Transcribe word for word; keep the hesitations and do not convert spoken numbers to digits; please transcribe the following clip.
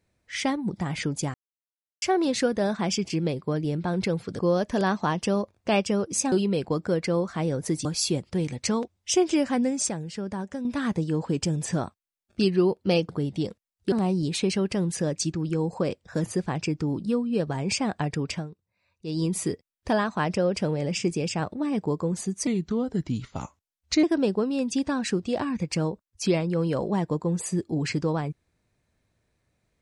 山姆大树架。上面说的还是指美国联邦政府的国特拉华州，该州相比于美国各州还有自己选对了州，甚至还能享受到更大的优惠政策。比如美国规定，用来以税收政策极度优惠和司法制度优越完善而著称，也因此特拉华州成为了世界上外国公司最多的地方。这个美国面积倒数第二的州，居然拥有外国公司五十多万。